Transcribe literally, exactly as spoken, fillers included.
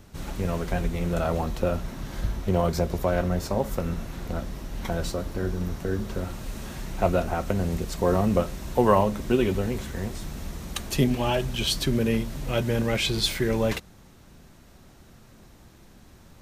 you know, the kind of game that I want to, you know, exemplify out of myself, and that kind of sucked there in the third to have that happen and get scored on. But overall, really good learning experience. Team-wide, just too many odd man rushes for your liking.